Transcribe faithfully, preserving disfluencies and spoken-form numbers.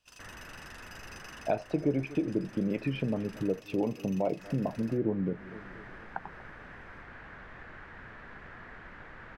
Erste Gerüchte über die genetische Manipulation von Weizen machen die Runde.